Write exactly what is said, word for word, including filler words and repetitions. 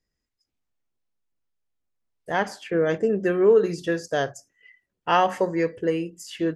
That's true. I think the rule is just that half of your plate should